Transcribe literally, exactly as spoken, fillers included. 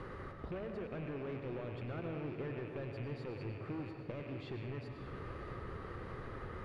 Plans are underway to launch not only air defense missiles and cruise anti-ship missiles,